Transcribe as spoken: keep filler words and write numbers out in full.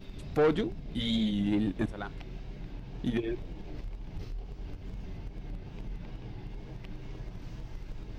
pollo y ensalada. Y de,